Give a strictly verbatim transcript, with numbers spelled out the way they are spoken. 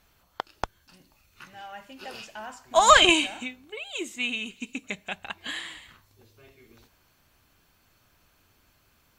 No, I think that was Ask Me. Oi! Breezy!